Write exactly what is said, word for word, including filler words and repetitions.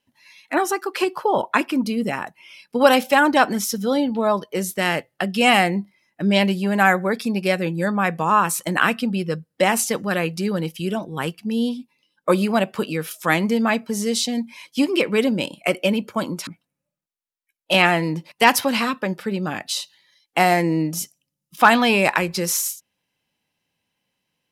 And I was like, okay, cool. I can do that. But what I found out in the civilian world is that, again, Amanda, you and I are working together and you're my boss and I can be the best at what I do. And if you don't like me or you want to put your friend in my position, you can get rid of me at any point in time. And that's what happened pretty much. And finally, I just